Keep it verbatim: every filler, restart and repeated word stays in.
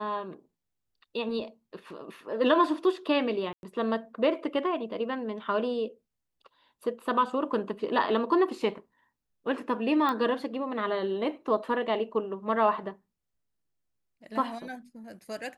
آمم، يعني ف ف اللي هو ما شُفتوش كامل يعني، بس لمّا كبرت كده يعني تقريبًا من حوالي ست، سبع شهور كنت في لأ، لمّا كنا في الشتا، قُلت طَب ليه ما أجرّبش أجيبه من على النت وأتفرّج عليه كلّه مرّة واحدة؟ لأ هو تحفة. أنا اتف اتفرّجت